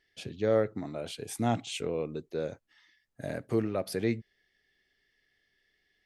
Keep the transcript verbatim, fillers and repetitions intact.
sig jerk, man lär sig snatch och lite eh, pull-ups i rygg.